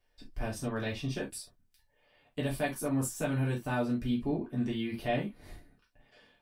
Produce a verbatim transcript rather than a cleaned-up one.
personal relationships. It affects almost seven hundred thousand people in the U K.